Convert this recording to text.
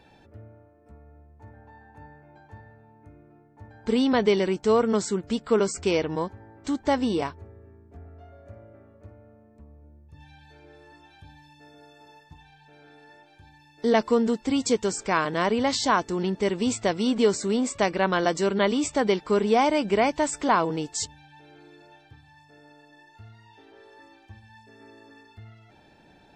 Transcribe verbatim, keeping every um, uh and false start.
Prima del ritorno sul piccolo schermo, tuttavia. La conduttrice toscana ha rilasciato un'intervista video su Instagram alla giornalista del Corriere Greta Sklaunic.